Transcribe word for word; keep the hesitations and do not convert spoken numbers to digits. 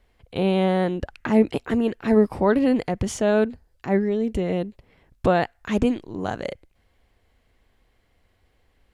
And I I mean, I recorded an episode. I really did. But I didn't love it.